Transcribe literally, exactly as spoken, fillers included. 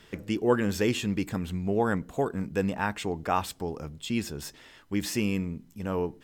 Like the organization becomes more important than the actual gospel of Jesus. We've seen, you know,